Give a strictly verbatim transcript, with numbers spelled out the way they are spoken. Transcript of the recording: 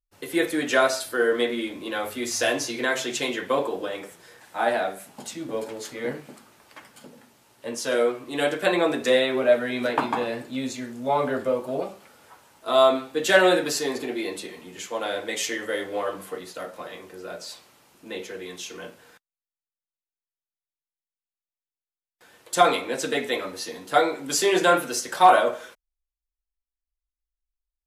If you have to adjust for maybe, you know, a few cents, you can actually change your vocal length. I have two vocals here. And so, you know, depending on the day, whatever, you might need to use your longer vocal. Um, but generally the bassoon is going to be in tune. You just want to make sure you're very warm before you start playing, because that's the nature of the instrument. Tonguing, that's a big thing on bassoon. Tongue, bassoon is known for the staccato.